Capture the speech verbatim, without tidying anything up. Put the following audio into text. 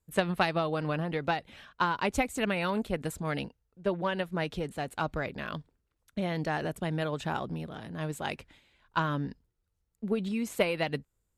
seven five zero, one one zero zero. But uh, I texted my own kid this morning, the one of my kids that's up right now. And uh, that's my middle child, Mila. And I was like, um, would you say that